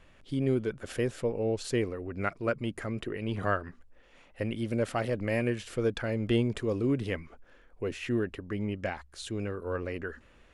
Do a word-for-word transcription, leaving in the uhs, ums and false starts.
He knew that the faithful old sailor would not let me come to any harm, and even if I had managed for the time being to elude him, was sure to bring me back sooner or later.